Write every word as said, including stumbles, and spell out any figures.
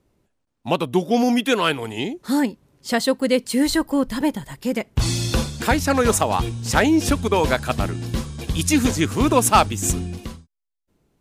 まだどこも見てないのに？はい、社食で昼食を食べただけで。会社の良さは社員食堂が語る。一富士フードサービス。